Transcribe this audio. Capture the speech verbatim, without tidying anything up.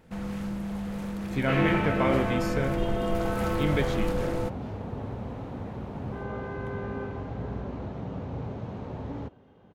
Finalmente Paolo disse: imbecille.